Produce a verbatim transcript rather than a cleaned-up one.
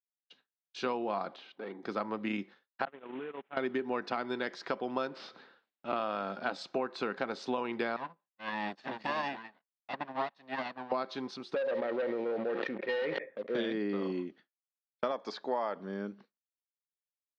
show watch thing because I'm going to be having a little tiny bit more time the next couple months uh, as sports are kind of slowing down. Uh, two K, I've been watching, yeah, I've been watching some stuff. I might run a little more two K. Okay. Hey, shout out the squad, man.